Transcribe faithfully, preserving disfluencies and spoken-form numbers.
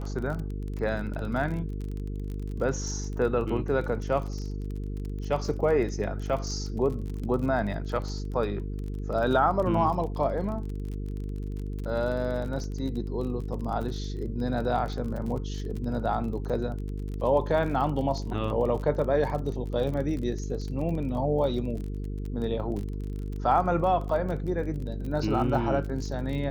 الشخص ده كان ألماني، بس تقدر تقول كده كان شخص شخص كويس يعني، شخص جود جود مان يعني، شخص طيب. فاللي عمله ان هو عمل قائمة، آه ناس تيجي تقول له طب معلش ابننا ده عشان ما يموتش، ابننا ده عنده كذا. فهو كان عنده مصنع، أوه. هو لو كتب اي حد في القائمة دي بيستثنوه من ان هو يموت من اليهود. فعمل بقى قائمة كبيرة جدا، الناس اللي عندها حالات إنسانية